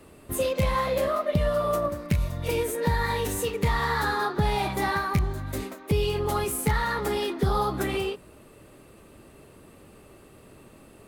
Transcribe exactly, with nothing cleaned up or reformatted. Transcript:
Тебя люблю, ты знай всегда об этом. Ты мой самый добрый.